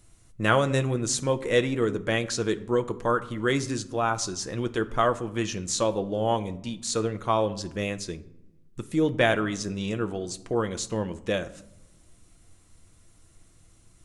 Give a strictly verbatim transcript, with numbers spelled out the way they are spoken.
Now and then when the smoke eddied or the banks of it broke apart, he raised his glasses and with their powerful vision saw the long and deep Southern columns advancing, the field batteries in the intervals pouring a storm of death.